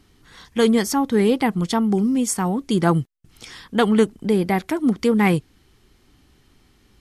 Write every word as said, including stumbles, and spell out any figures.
Lợi nhuận sau thuế đạt một trăm bốn mươi sáu tỷ đồng. Động lực để đạt các mục tiêu này